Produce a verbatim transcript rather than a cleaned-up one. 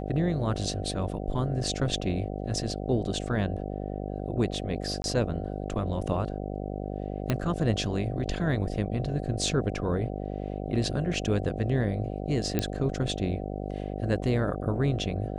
Veneering launches himself upon this trustee as his oldest friend, which makes seven, Twemlow thought, and confidentially retiring with him into the conservatory, it is understood that Veneering is his co-trustee, and that they are arranging